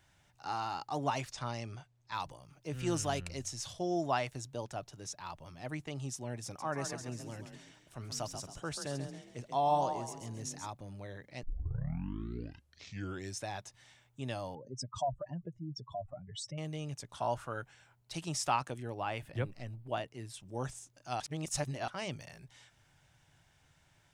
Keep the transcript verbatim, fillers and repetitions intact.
uh, a Lifetime album. It feels mm. like it's his whole life is built up to this album. Everything he's learned as an artist, everything he's learned from himself as a person, it all is in this album. Where and here is that, you know, it's a call for empathy, it's a call for understanding, it's a call for taking stock of your life and, yep. and what is worth uh, spending time in.